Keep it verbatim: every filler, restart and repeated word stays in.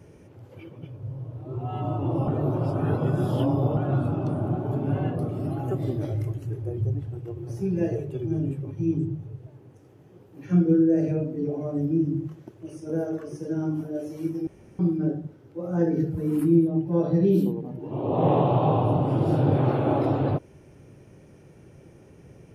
بسم الله الرحمن الرحيم. الحمد لله رب العالمين، والصلاة والسلام على سيدنا محمد وآله الطيبين الطاهرين.